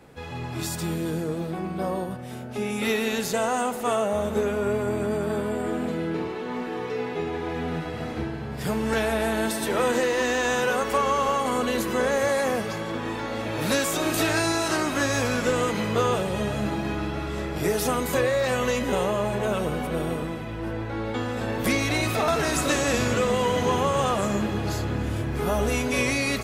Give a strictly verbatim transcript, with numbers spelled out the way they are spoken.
We still know He is our Father. Come rest your head upon His breast. Listen to the rhythm of His unfailing heart of love, beating for His little ones, calling each